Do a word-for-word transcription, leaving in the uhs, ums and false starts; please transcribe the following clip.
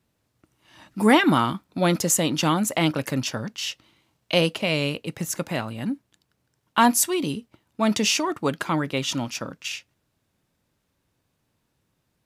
Grandma went to Saint John's Anglican Church, aka Episcopalian. Aunt Sweetie went to Shortwood Congregational Church.